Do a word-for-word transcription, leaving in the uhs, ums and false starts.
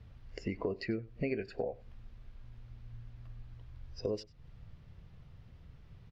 is equal to negative twelve. So let's